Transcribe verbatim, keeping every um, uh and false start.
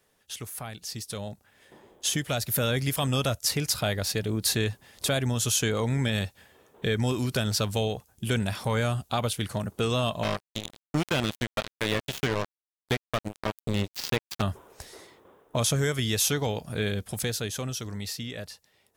slog fejl sidste år. Sygeplejerskefaget er jo ikke ligefrem noget, der tiltrækker, ser det ud til. Tværtimod så søger unge med, øh, mod uddannelser, hvor lønnen er højere, arbejdsvilkårene bedre, og uddannede sygeplejersker, jeg søger væk fra den offentlige sektor. Og så hører vi Jes Søgaard, øh, professor i sundhedsøkonomi, sige, at